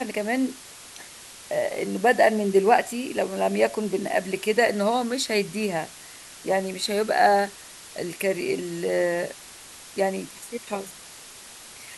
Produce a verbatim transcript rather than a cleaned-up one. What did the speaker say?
ان كمان آه، انه بدءا من دلوقتي لو لم يكن من قبل كده ان هو مش هيديها، يعني مش هيبقى الكري ال يعني تحصيل حاصل.